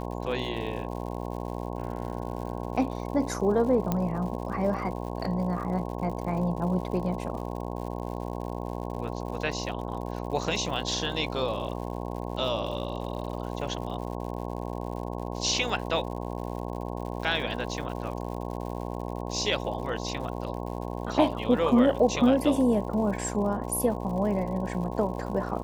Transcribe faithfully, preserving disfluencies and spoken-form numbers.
所以，哎，那除了卫东，你还还有海呃那个海海苔，你还会推荐什么？我我在想啊，我很喜欢吃那个呃叫什么青豌豆，甘源的青豌豆，蟹黄味青豌豆。烤牛肉味儿，我朋友最近也跟我说蟹黄味的那个什么豆特别好